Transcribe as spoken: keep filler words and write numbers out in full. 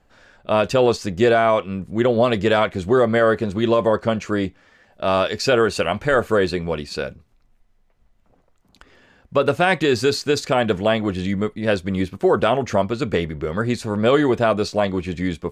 uh, tell us to get out, and we don't want to get out because we're Americans, we love our country, uh, et cetera, et cetera. I'm paraphrasing what he said. But the fact is, this this kind of language has been used before. Donald Trump is a baby boomer. He's familiar with how this language is used before.